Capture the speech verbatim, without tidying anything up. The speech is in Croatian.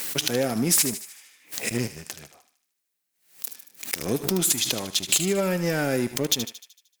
što ja mislim, e, ne treba. Kad otpustiš ta očekivanja i počneš